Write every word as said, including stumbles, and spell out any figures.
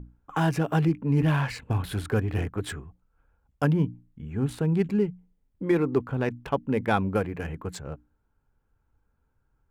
आज अलिक निराश महसुस गरिरहेको छु अनि यो सङ्गीतले मेरो दुःखलाई थप्ने काम गरिरहेको छ।